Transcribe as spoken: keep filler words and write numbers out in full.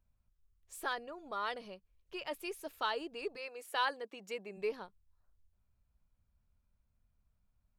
ਸਾਨੂੰ ਮਾਣ ਹੈ ਕੀ ਅਸੀਂ ਸਫ਼ਾਈ ਦੇ ਬੇਮਿਸਾਲ ਨਤੀਜੇ ਦਿੰਦੇ ਹਾਂ।